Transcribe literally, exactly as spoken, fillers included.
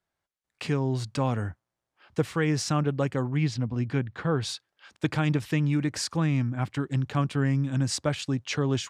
Kills daughter. The phrase sounded like a reasonably good curse, the kind of thing you'd exclaim after encountering an especially churlish